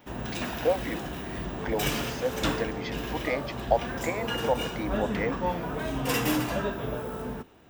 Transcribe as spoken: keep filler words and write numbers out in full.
Curfew closed several television footage obtained from the team hotel.